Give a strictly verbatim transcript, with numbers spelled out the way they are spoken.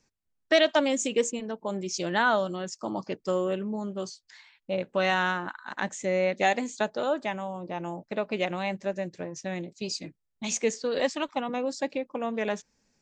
pero también sigue siendo condicionado, no es como que todo el mundo eh, pueda acceder. Ya eres estrato dos, ya no, ya no, creo que ya no entras dentro de ese beneficio. Es que esto, eso es lo que no me gusta aquí en Colombia, las